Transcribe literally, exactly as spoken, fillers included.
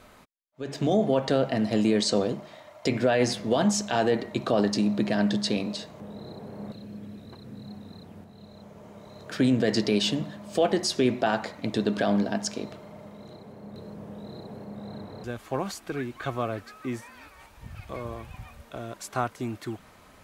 With more water and healthier soil, Tigray's once arid ecology began to change. Green vegetation fought its way back into the brown landscape. The forestry coverage is uh, uh, starting to